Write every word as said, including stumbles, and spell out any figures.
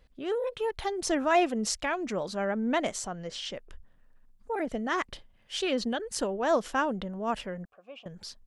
You and your ten surviving scoundrels are a menace on this ship. More than that, she is none so well found in water and provisions.